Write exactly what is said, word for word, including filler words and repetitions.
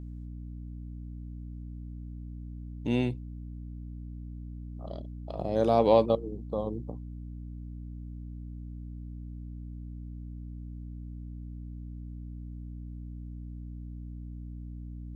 امم. هيلعب اه دوري الابطال.